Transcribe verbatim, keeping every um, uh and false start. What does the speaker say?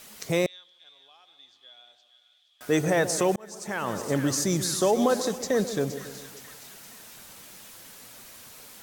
Cam, and a lot of these guys, they've had so much talent and received so much attention